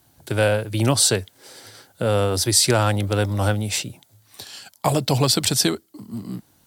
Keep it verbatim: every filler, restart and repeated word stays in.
výnosy z vysílání byly mnohem nižší. Ale tohle se přeci